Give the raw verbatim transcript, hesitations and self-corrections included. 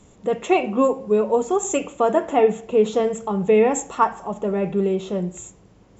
The trade group will also seek further clarifications on various parts of the regulations